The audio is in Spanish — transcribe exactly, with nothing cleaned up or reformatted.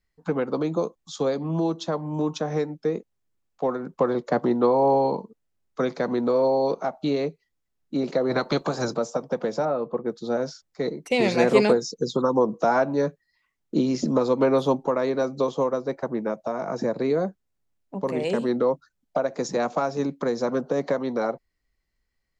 primer domingo sube mucha, mucha gente por, por el camino, por el camino a pie, y el camino a pie pues es bastante pesado, porque tú sabes que Sí, me un cerro imagino. pues es una montaña, y más o menos son por ahí unas dos horas de caminata hacia arriba, Ok. porque el camino, para que sea fácil precisamente de caminar,